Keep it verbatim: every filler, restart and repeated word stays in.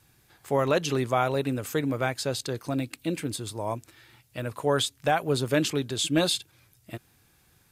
for allegedly violating the Freedom of Access to Clinic Entrances law. And of course, that was eventually dismissed.